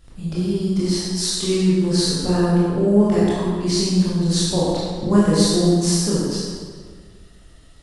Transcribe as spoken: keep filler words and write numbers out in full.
Indeed, this stew was about all that could be seen from the spot where the swan stood.